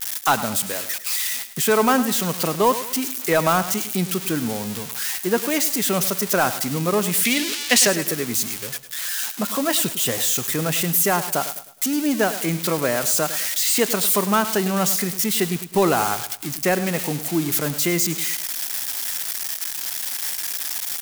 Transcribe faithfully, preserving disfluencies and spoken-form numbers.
Adamsberg. I suoi romanzi sono tradotti e amati in tutto il mondo e da questi sono stati tratti numerosi film e serie televisive. Ma com'è successo che una scienziata timida e introversa si sia trasformata in una scrittrice di polar, il termine con cui i francesi